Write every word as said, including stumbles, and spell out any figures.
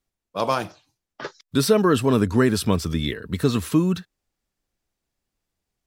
Bye-bye. December is one of the greatest months of the year because of food